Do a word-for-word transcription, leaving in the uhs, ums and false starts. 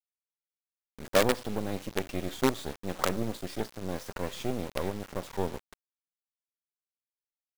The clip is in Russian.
Для того, чтобы найти такие ресурсы, необходимо существенное сокращение баллонных расходов.